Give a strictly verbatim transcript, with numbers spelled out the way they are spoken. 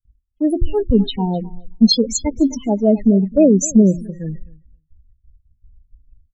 She was a Catholic child, and she expected to have life made very smooth for her.